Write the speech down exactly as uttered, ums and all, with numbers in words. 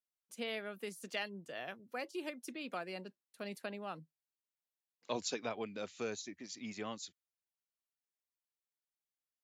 tier of this agenda. Where do you hope to be by the end of twenty twenty-one? I'll take that one first because it's an easy answer.